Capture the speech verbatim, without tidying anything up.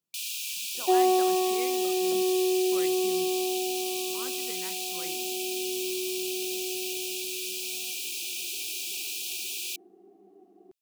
So as Don Cherry looking for a dude, on to the next story.